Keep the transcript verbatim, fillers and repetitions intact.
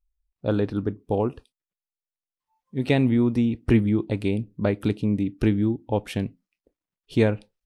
a little bit bold. You can view the preview again by clicking the preview option here